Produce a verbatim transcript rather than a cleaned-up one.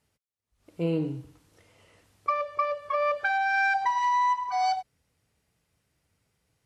één.